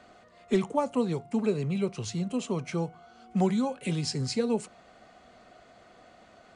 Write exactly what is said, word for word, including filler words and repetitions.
El cuatro de octubre de mil ochocientos ocho murió el licenciado